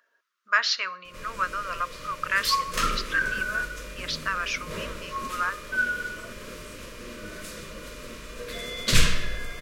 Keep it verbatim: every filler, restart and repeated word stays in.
Va ser un innovador de la burocràcia administrativa i estava sovint vinculat